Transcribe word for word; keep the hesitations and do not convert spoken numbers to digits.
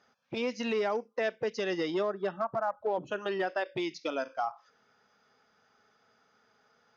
Page layout tab पे चले जाइए और यहां पर आपको ऑप्शन मिल जाता है पेज कलर का।